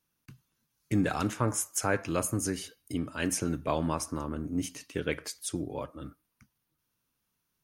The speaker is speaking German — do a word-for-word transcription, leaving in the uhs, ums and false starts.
In der Anfangszeit lassen sich ihm einzelne Baumaßnahmen nicht direkt zuordnen.